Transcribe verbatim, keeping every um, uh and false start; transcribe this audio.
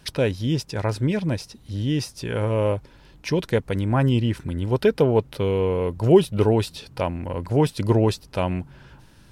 что есть размерность, есть э, четкое понимание рифмы. Не вот это вот э, гвоздь-дрозь, там, гвоздь-гроздь, там,